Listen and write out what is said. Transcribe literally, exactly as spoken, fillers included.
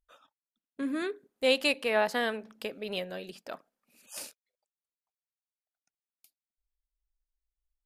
Ujú. De ahí que, que vayan que, viniendo y listo.